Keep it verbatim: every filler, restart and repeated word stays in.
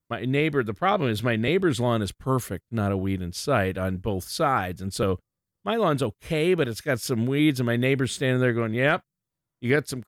my neighbor, the problem is my neighbor's lawn is perfect, not a weed in sight on both sides. And so my lawn's okay, but it's got some weeds, and my neighbor's standing there going, yep, you got some